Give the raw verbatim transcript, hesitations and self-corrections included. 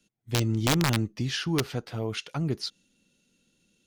Wenn jemand die Schuhe vertauscht, angezogen